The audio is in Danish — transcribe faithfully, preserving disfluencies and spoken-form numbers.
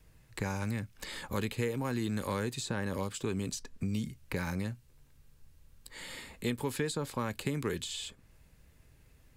gange, og det kameralignende øjedesign er opstået mindst ni gange. En professor fra Cambridge